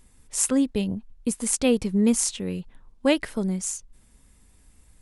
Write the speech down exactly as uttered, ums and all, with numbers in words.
Sleeping is the state of mystery, wakefulness.